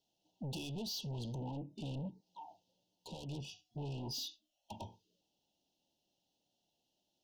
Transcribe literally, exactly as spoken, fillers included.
Davis was born in Cardiff, Wales.